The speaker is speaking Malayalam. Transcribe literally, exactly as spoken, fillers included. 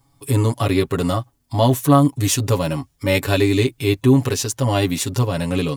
എന്നും അറിയപ്പെടുന്ന മൗഫ്ലാങ് വിശുദ്ധവനം മേഘാലയയിലെ ഏറ്റവും പ്രശസ്തമായ വിശുദ്ധ വനങ്ങളിലൊന്നാണ്.